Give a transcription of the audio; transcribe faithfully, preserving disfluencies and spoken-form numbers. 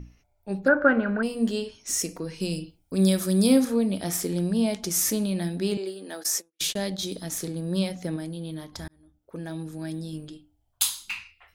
Upepo ni mwingi siku hii. Unyevunyevu ni asilimia tisini na mbili na usimishaji asilimia themanini na tano. Kuna mvua nyingi.